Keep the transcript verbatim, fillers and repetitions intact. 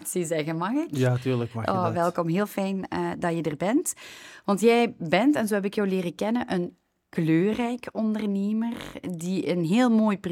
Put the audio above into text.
zeggen, mag ik? Ja, tuurlijk mag je oh, dat. Welkom, heel fijn uh, dat je er bent. Want jij bent, en zo heb ik jou leren kennen, een kleurrijk ondernemer die een heel mooi